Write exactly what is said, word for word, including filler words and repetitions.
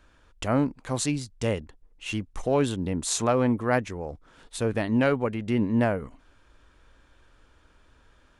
Don't, 'cause he's dead. She poisoned him slow and gradual, so that nobody didn't know.